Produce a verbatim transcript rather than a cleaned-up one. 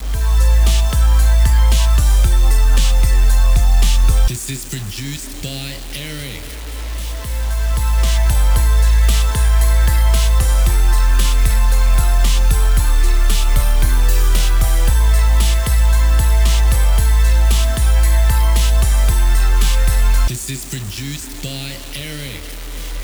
This is produced by Eric. This is produced by Eric.